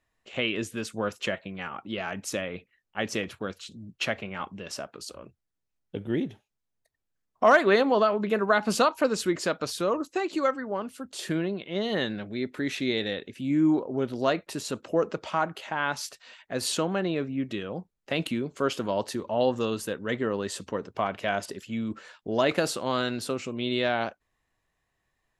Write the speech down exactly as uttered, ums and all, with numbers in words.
hey, is this worth checking out? Yeah, I'd say I'd say it's worth ch- checking out this episode. Agreed. All right, Liam. Well, that will begin to wrap us up for this week's episode. Thank you, everyone, for tuning in. We appreciate it. If you would like to support the podcast, as so many of you do, thank you, first of all, to all of those that regularly support the podcast. If you like us on social media,